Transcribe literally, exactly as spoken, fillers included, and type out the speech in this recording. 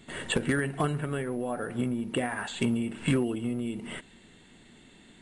So if you're in unfamiliar water, you need gas, you need fuel, you need